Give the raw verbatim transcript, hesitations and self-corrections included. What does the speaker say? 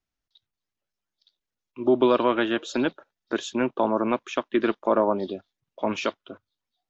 Бу боларга гаҗәпсенеп, берсенең тамырына пычак тидереп караган иде, кан чыкты.